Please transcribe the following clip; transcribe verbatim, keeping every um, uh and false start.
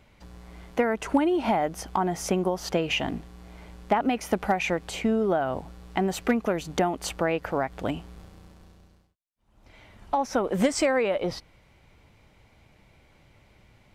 There are twenty heads on a single station. That makes the pressure too low, and the sprinklers don't spray correctly. Also, this area is